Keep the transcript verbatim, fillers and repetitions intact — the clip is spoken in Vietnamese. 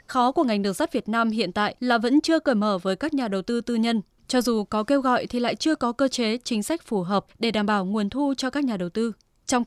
Khó của ngành đường sắt Việt Nam hiện tại là vẫn chưa cởi mở với các nhà đầu tư tư nhân. Cho dù có kêu gọi thì lại chưa có cơ chế, chính sách phù hợp để đảm bảo nguồn thu cho các nhà đầu tư. Trong